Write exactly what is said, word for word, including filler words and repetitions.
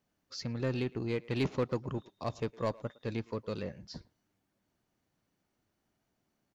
similarly to a telephoto group of a proper telephoto lens.